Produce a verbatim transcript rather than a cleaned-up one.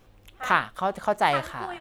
ค่ะเข้าเข้าใจค่ะ